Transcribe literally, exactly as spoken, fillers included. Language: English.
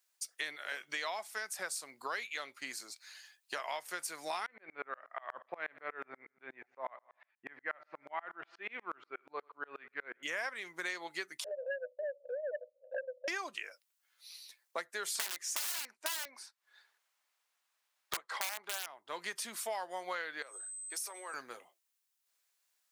And uh, the offense has some great young pieces. You got offensive linemen that are, are playing better than, than you thought. You've got some wide receivers that look really good. You haven't even been able to get the field yet. Like, there's some exciting things, but calm down. Don't get too far one way or the other. Get somewhere in the middle.